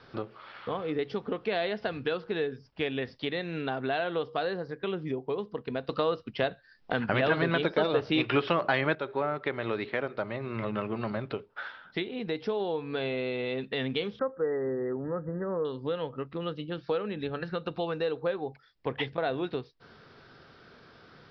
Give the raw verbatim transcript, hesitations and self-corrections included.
No. ¿no? Y de hecho creo que hay hasta empleados que les, que les quieren hablar a los padres acerca de los videojuegos porque me ha tocado escuchar a A mí empleados de también me ha GameStop tocado. decir, Incluso a mí me tocó que me lo dijeran también en, en algún momento. sí, de hecho me, en GameStop eh, unos niños, bueno, creo que unos niños fueron y le dijeron, es que no te puedo vender el juego porque es para adultos.